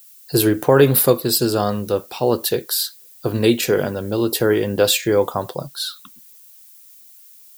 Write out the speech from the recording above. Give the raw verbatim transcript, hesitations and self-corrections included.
His reporting focuses on the politics of nature and the military-industrial complex.